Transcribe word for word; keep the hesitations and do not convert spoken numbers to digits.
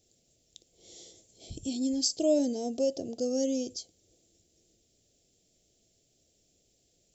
Я не настроена об этом говорить.